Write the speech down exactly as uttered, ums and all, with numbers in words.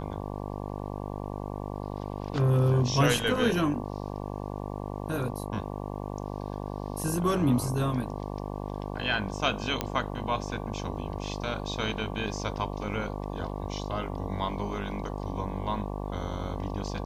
Ee, başka bir... hocam. Evet. Hı. Sizi bölmeyeyim, siz devam edin. Yani sadece ufak bir bahsetmiş olayım işte. Şöyle bir setupları yapmışlar. Bu Mandalorian'da kullanılan e, video set